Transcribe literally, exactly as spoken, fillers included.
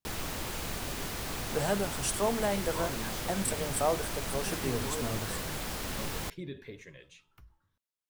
We hebben gestroomlijndere en vereenvoudigde procedures nodig. Repeated patronage.